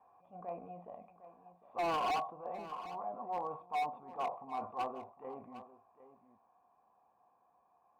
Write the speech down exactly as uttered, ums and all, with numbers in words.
Some great music. So after the incredible response we got from my brother's debut